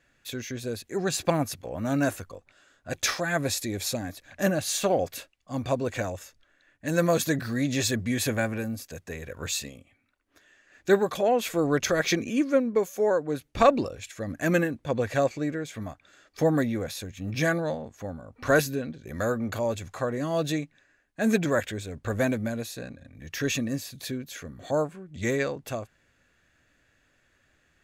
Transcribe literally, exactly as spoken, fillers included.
Researcher says irresponsible and unethical, a travesty of science, an assault on public health, and the most egregious abuse of evidence that they had ever seen. There were calls for retraction even before it was published from eminent public health leaders, from a former U S Surgeon General, former president of the American College of Cardiology, and the directors of preventive medicine and nutrition institutes from Harvard, Yale, Tufts.